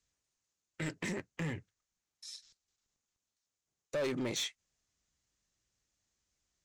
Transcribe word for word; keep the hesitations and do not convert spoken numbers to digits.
طيب ماشي.